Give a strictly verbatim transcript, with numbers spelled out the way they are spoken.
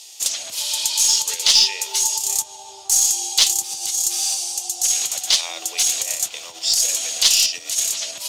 Real shit. I died way back in oh seven and shit.